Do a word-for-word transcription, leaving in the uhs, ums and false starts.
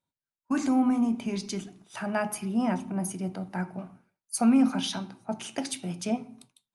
Хөл өөмөний тэр жил Ланаа цэргийн албанаас ирээд удаагүй сумын хор шамд худалдагч байжээ.